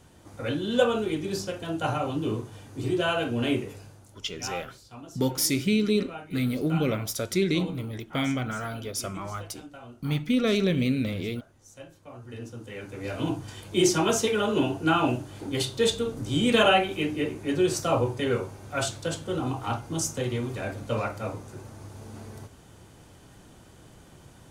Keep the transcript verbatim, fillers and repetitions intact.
ಅವೆಲ್ಲವನ್ನು ಎದುರಿಸತಕ್ಕಂತಹ ಒಂದು ಹಿರಿದಾದ ಗುಣ ಇದೆ. Kuchezea. Boksi hili lenye umbo la mstatili nimelipamba na rangi ya samawati. Mipira ile minne yenye self confidence ಅಂತ ಹೇಳ್ತೇವೆ ನಾವು. ಈ ಸಮಸ್ಯೆಗಳನ್ನು ನಾವು ಎಷ್ಟೆಷ್ಟು ಧೀರರಾಗಿ ಎದುರಿಸ್ತಾ ಹೋಗ್ತೇವೆಯೋ ಅಷ್ಟಷ್ಟು ನಮ್ಮ ಆತ್ಮಸ್ಥೈರ್ಯವು ಜಾಗೃತವಾಗ್ತಾ ಹೋಗ್ತದೆ.